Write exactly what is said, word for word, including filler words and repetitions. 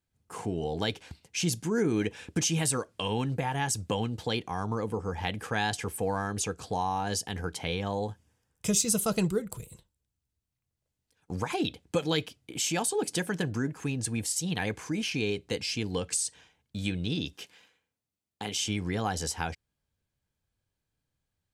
cool. Like, she's Brood, but she has her own badass bone plate armor over her head crest, her forearms, her claws, and her tail. Because she's a fucking Brood Queen. Right. But, like, she also looks different than Brood Queens we've seen. I appreciate that she looks unique. And she realizes how